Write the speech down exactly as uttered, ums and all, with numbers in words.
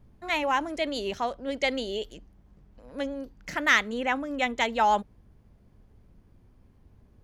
ไงวะมึงจะหนีเขามึงจะหนีมึงขนาดนี้แล้วมึงยังจะยอม